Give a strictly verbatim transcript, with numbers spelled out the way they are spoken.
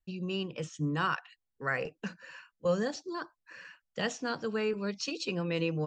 You mean it's not right? Well, that's not that's not the way we're teaching them anymore.